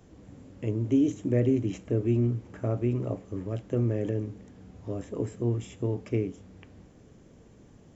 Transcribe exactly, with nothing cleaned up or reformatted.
and this very disturbing carving of a watermelon was also showcased